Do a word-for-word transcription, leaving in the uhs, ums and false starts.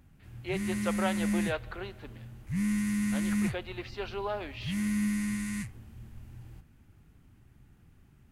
И эти собрания были открытыми. На них приходили все желающие.